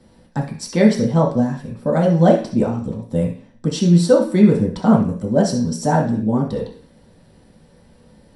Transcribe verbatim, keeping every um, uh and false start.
I could scarcely help laughing, for I liked the odd little thing, but she was so free with her tongue that the lesson was sadly wanted.